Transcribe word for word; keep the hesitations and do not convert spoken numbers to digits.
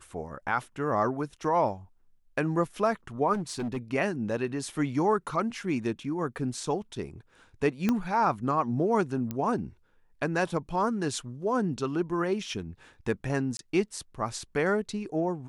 for after our withdrawal, and reflect once and again that it is for your country that you are consulting, that you have not more than one, and that upon this one deliberation depends its prosperity or